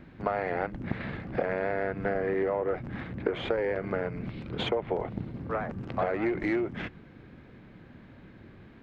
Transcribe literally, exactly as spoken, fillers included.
man, and uh, you ought to just say him and so forth. Right. Uh, you you.